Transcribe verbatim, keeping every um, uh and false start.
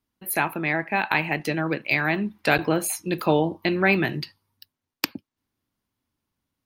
South America, I had dinner with Aaron, Douglas, Nicole, and Raymond.